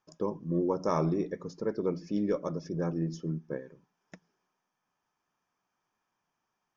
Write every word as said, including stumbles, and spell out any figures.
Muwatalli è costretto dal figlio ad affidargli il suo impero.